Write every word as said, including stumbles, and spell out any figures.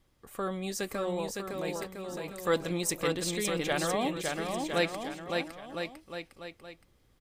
for musical, for musical, like, musical, like for the music industry in general, in general, like, like, like, like, like, like.